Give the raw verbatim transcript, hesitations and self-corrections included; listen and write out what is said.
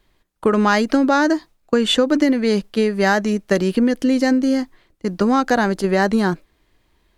ਕੁੜਮਾਈ ਤੋਂ ਬਾਅਦ ਕੋਈ ਸ਼ੁਭ ਦਿਨ ਵੇਖ ਕੇ ਵਿਆਹ ਦੀ ਤਾਰੀਖ ਮਿਤ ਲਈ ਜਾਂਦੀ ਹੈ ਅਤੇ ਦੋਵਾਂ ਘਰਾਂ ਵਿੱਚ ਵਿਆਹ ਦੀਆਂ